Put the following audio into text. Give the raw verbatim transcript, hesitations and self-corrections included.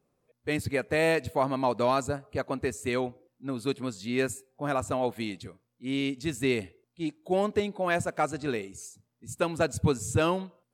penso que até de forma maldosa, que aconteceu nos últimos dias com relação ao vídeo. E dizer que contem com essa Casa de Leis. Estamos à disposição